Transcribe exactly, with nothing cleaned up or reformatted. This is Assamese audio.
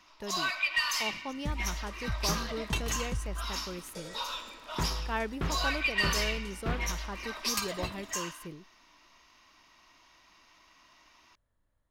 দি অসমীয়া ভাষাটোক কম গুৰুত্ব দিয়াৰ চেষ্টা কৰিছিল। কাৰ্বিসকলে তেনেদৰে নিজৰ ভাষাটোকহে ব্যৱহাৰ কৰিছিল।